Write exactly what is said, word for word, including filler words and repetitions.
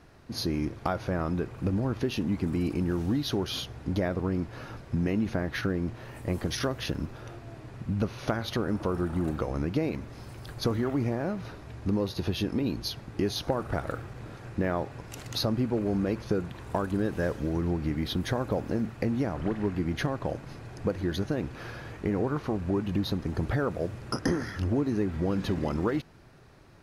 See, I found that the more efficient you can be in your resource gathering, manufacturing, and construction, the faster and further you will go in the game. So here we have the most efficient means is spark powder. Now, some people will make the argument that wood will give you some charcoal, and, and yeah, wood will give you charcoal. But here's the thing. In order for wood to do something comparable, wood is a one-to-one ratio.